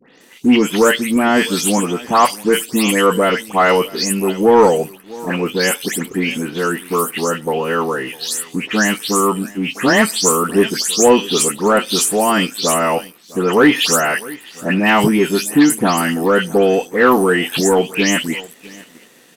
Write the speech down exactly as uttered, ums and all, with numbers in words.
He was recognized as one of the top fifteen aerobatic pilots in the world and was asked to compete in his very first Red Bull Air Race. He transferred, he transferred his explosive, aggressive flying style to the racetrack, and now he is a two-time Red Bull Air Race World Champion.